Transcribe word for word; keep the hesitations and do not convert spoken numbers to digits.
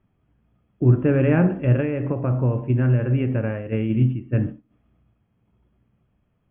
Urte berean Errege Kopako final erdietara ere iritsi zen.